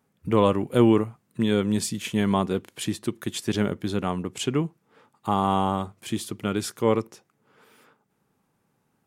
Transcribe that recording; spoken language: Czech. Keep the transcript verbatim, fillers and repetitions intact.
dolarů, eur měsíčně máte přístup ke čtyřem epizodám dopředu a přístup na Discord